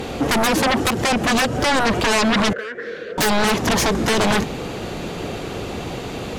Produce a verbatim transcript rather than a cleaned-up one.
También somos parte del proyecto y nos quedamos acá con nuestro sector.